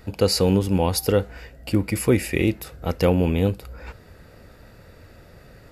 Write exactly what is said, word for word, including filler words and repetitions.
A computação nos mostra que o que foi feito até o momento